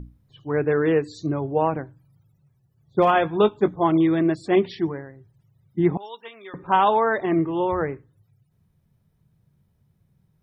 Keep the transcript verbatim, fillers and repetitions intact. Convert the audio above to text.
where there is no water. So I have looked upon you in the sanctuary, beholding your power and glory.